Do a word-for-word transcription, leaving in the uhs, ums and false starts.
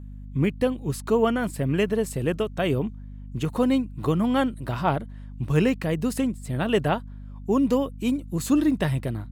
ᱢᱤᱫᱴᱟᱝ ᱩᱥᱠᱟᱹᱣᱟᱱᱟᱜ ᱥᱮᱢᱞᱮᱫ ᱨᱮ ᱥᱮᱞᱮᱫᱚᱜ ᱛᱟᱭᱚᱢ ᱡᱚᱠᱷᱚᱱ ᱤᱧ ᱜᱚᱱᱚᱝᱟᱱ ᱜᱟᱦᱟᱨ ᱵᱷᱟᱹᱞᱟᱹᱭ ᱠᱟᱹᱭᱫᱩᱥ ᱤᱧ ᱥᱮᱬᱟ ᱞᱮᱫᱟ ᱩᱱᱫᱚ ᱤᱧ ᱩᱥᱩᱞ ᱨᱤᱧ ᱛᱟᱦᱮᱸ ᱠᱟᱱᱟ ᱾